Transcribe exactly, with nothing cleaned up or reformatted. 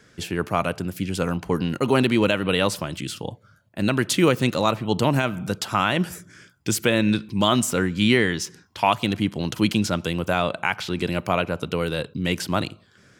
for your product and the features that are important are going to be what everybody else finds useful. And number two, I think a lot of people don't have the time to spend months or years talking to people and tweaking something without actually getting a product out the door that makes money.